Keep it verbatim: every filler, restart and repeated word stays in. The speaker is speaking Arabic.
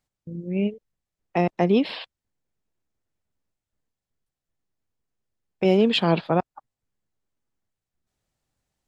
عنوان. آه أليف. يعني مش عارفة، لا.